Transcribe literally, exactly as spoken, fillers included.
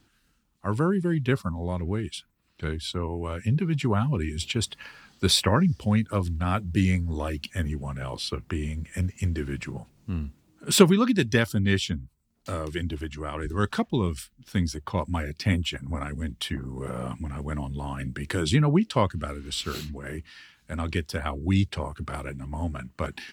are very, very different in a lot of ways. Okay, so uh, individuality is just the starting point of not being like anyone else, of being an individual. Hmm. So if we look at the definition of individuality, there were a couple of things that caught my attention when I went to uh, when I went online, because, you know, we talk about it a certain way, and I'll get to how we talk about it in a moment. But